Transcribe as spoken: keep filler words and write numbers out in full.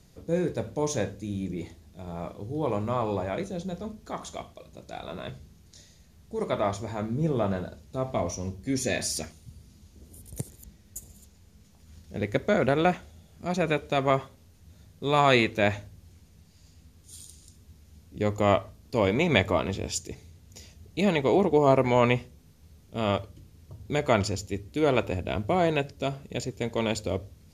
pöytäposetiivi äh, huollon alla, ja itse asiassa näitä on kaksi kappaletta täällä näin. Kurkataan vähän, millainen tapaus on kyseessä. Eli pöydälle asetettava laite, joka toimii mekaanisesti. Ihan niin kuin urkuharmoni, äh, mekaanisesti työllä tehdään painetta ja sitten koneistoa